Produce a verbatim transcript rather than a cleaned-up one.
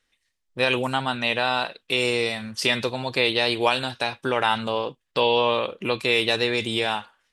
De alguna manera, eh, siento como que ella igual no está explorando todo lo que ella debería